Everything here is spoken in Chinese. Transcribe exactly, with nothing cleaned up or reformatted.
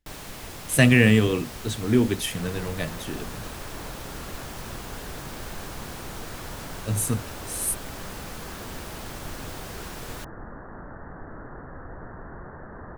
三个人有什么六个群的那种感觉。嗯，是